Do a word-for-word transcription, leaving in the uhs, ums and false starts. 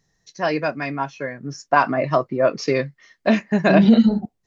to tell you about my mushrooms. That might help you out too.